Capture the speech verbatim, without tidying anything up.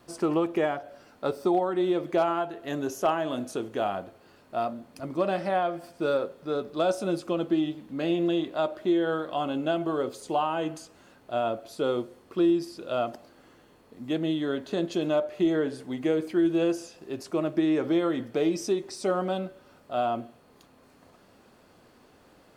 To look at authority of God and the silence of God. Um, I'm going to have the, the lesson is going to be mainly up here on a number of slides. Uh, so please uh, give me your attention up here as we go through this. It's going to be a very basic sermon. Um,